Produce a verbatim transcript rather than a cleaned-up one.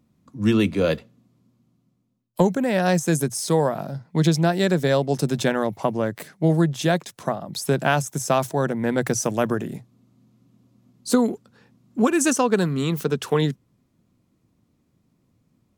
really good. OpenAI says that Sora, which is not yet available to the general public, will reject prompts that ask the software to mimic a celebrity. So, what is this all going to mean for the twenty